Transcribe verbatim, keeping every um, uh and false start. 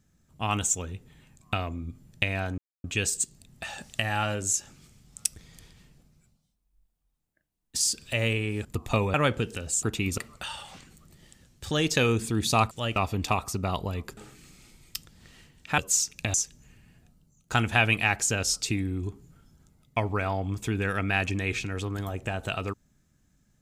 honestly. Um, and just as a the poet, how do I put this? Socrates, like, oh, Plato through Socrates like often talks about like habits as kind of having access to a realm through their imagination or something like that that other